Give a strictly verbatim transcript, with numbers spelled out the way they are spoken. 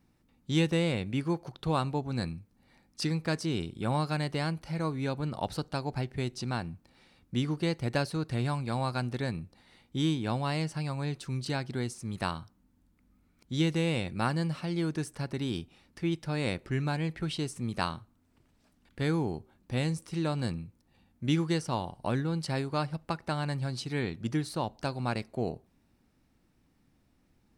이에 대해 미국 국토안보부는 지금까지 영화관에 대한 테러 위협은 없었다고 발표했지만 미국의 대다수 대형 영화관들은 이 영화의 상영을 중지하기로 했습니다. 이에 대해 많은 할리우드 스타들이 트위터에 불만을 표시했습니다. 배우 벤 스틸러는 미국에서 언론 자유가 협박당하는 현실을 믿을 수 없다고 말했고